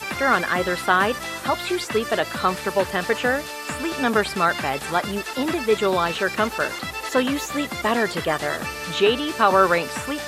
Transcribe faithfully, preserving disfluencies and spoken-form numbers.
on either side helps you sleep at a comfortable temperature, Sleep Number smart beds let you individualize your comfort, so you sleep better together. J D Power ranks Sleep